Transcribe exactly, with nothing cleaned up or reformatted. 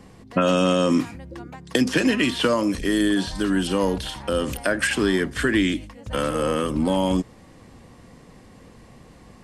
Um, Infinity Song is the result of actually a pretty uh, long